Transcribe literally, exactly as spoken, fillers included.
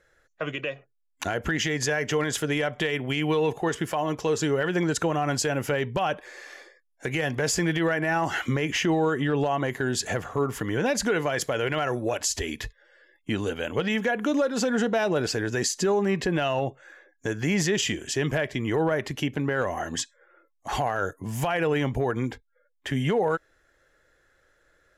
Have a good day. I appreciate Zach joining us for the update. We will, of course, be following closely with everything that's going on in Santa Fe. But again, best thing to do right now, make sure your lawmakers have heard from you. And that's good advice, by the way, no matter what state you live in. Whether you've got good legislators or bad legislators, they still need to know that these issues impacting your right to keep and bear arms are vitally important to your